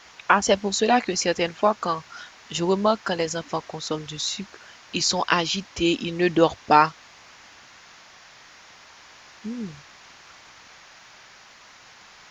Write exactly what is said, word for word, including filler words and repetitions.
Ah, c'est pour cela que certaines fois, quand je remarque quand les enfants consomment du sucre, ils sont agités, ils ne dorment pas. Hmm.